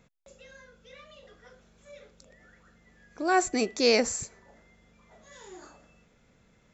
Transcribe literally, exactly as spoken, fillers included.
классный кеес